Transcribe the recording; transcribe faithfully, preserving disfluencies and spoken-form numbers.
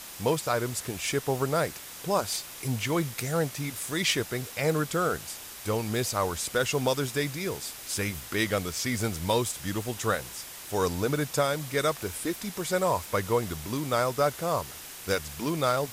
Most items can ship overnight. Plus, enjoy guaranteed free shipping and returns. Don't miss our special Mother's Day deals. Save big on the season's most beautiful trends. For a limited time, get up to fifty percent off by going to Blue Nile dot com. That's Blue Nile